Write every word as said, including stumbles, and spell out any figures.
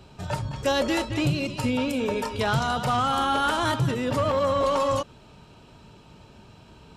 करती थी क्या बात वो।